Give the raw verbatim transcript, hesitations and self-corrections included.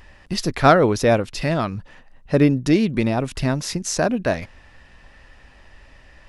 Mister Currer was out of town, had indeed been out of town since Saturday.